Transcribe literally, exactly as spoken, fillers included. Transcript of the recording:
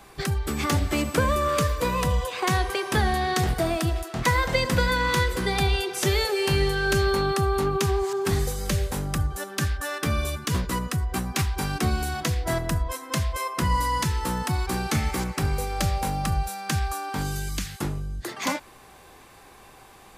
Happy birthday, happy birthday, happy birthday to you.